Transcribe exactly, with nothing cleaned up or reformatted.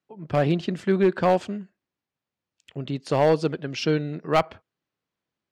ein paar Hähnchenflügel kaufen und die zu Hause mit einem schönen Rub